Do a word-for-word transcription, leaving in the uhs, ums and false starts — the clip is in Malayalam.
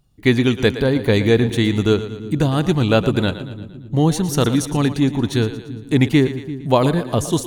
പാക്കേജുകൾ തെറ്റായി കൈകാര്യം ചെയ്യുന്നത് ഇതാദ്യമല്ലാത്തതിനാൽ മോശം സർവീസ് ക്വാളിറ്റിയെക്കുറിച്ച് എനിക്ക് വളരെ അസ്വസ്ഥതയുണ്ട്.